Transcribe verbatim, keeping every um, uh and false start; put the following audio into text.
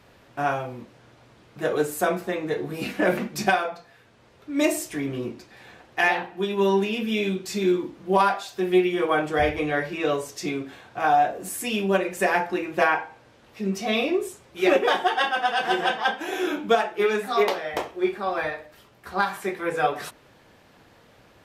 um, that was something that we have dubbed mystery meat. And yeah. we will leave you to watch the video on Dragging Our Heels to uh, see what exactly that contains. Yeah. yeah. But it was... We call it, it, we call it classic results.